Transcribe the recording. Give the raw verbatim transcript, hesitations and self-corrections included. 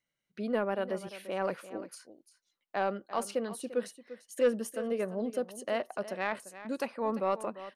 binnen waar dat hij zich veilig voelt. Um, als je een super stressbestendige hond hebt, hè, uiteraard, doe dat gewoon buiten.